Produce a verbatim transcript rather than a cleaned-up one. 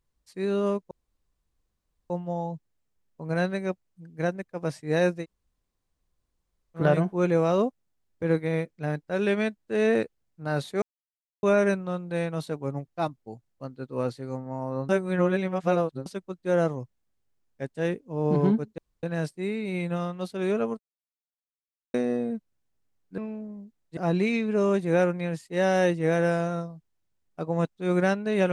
sido co- como con grandes, cap- grandes capacidades de un Claro. I Q elevado, pero que lamentablemente nació en un lugar en donde, no sé, pues en un campo, donde tú así como, donde hay un problema para no se cultivar arroz, ¿cachai? O Ujú. cuestiones así, y no, no se le dio la oportunidad de un- a libros, llegar a universidades, llegar a, a como estudio grande, y a lo